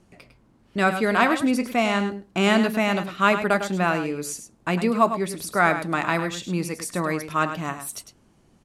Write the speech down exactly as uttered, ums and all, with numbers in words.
Now, if you're an Irish music fan and a fan of high production values, I do hope you're subscribed to my Irish Music Stories podcast.